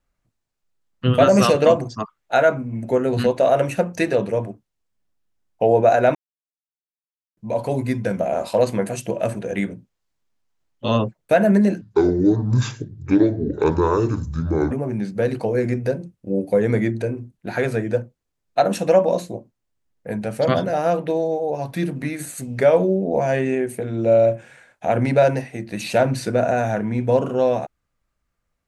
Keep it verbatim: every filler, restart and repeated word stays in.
فانا مش بالظبط انت هضربه. صح. انا بكل مم. بساطه انا مش هبتدي اضربه. هو بقى لما بقى قوي جدا بقى خلاص ما ينفعش توقفه تقريبا. اه. فانا من الأول مش هضربه، أنا عارف دي معلومه بالنسبه لي قويه جدا وقيمه جدا لحاجه زي ده، انا مش هضربه اصلا. انت فاهم، صح. انا هاخده هطير بيه في الجو وهي في ال هرميه بقى ناحيه الشمس، بقى هرميه بره.